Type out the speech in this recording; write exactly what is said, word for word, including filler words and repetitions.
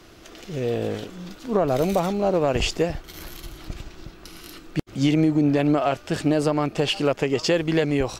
Ee, buraların bakımları var işte. yirmi günden mi artık ne zaman teşkilata geçer bilemiyor.